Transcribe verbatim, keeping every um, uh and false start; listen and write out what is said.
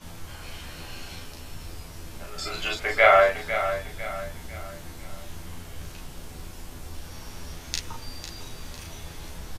This is just a guide, a guide, a guide, a guide.